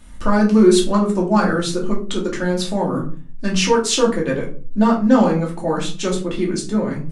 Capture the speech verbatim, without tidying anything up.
pried loose one of the wires that hooked to the transformer, and short-circuited it, not knowing, of course, just what he was doing.